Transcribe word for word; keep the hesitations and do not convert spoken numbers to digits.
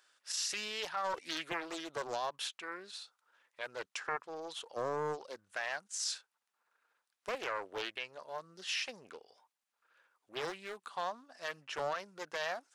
See how eagerly the lobsters and the turtles all advance? They are waiting on the shingle. Will you come and join the dance?